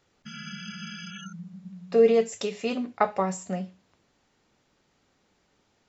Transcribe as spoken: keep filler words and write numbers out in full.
турецкий фильм опасный